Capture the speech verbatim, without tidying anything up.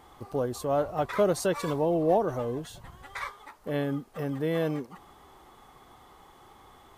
the place. So I, I cut a section of old water hose, and and then